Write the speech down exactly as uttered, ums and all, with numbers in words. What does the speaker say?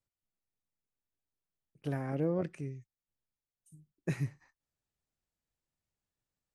Claro, porque